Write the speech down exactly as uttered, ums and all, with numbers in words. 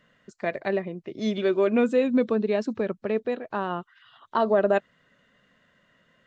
buscar a la gente. Y luego, no sé, me pondría súper prepper a, a guardar